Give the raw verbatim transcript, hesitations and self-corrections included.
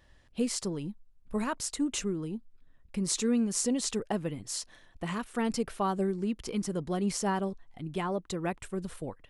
Hastily, perhaps too truly, construing the sinister evidence, the half-frantic father leaped into the bloody saddle and galloped direct for the fort.